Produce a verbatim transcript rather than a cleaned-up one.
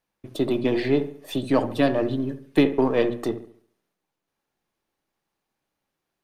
T dégagé figure bien la ligne P O L T.